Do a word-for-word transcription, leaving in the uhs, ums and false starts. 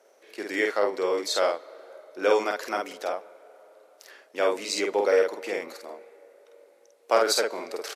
kiedy jechał do ojca Leona Knabita, miał wizję Boga jako piękno. Parę sekund to trwało.